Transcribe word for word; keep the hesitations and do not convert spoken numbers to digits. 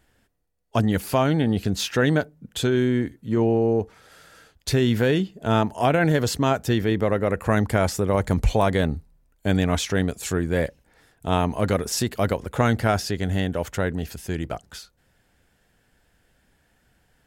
on your phone and you can stream it to your T V. Um, I don't have a smart T V, but I got a Chromecast that I can plug in, and then I stream it through that. Um, I got it sick. I got the Chromecast secondhand off Trade Me for thirty bucks.